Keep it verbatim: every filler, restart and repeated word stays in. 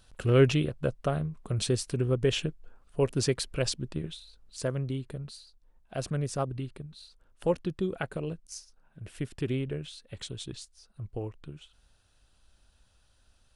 Clergy at that time consisted of a bishop, forty-six presbyters, seven deacons, as many subdeacons, forty-two acolytes, and fifty readers, exorcists, and porters.